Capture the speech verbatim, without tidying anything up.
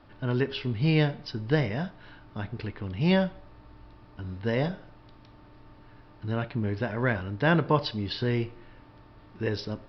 an ellipse from here to there, I can click on here and there, and then I can move that around. And down the bottom you see there's a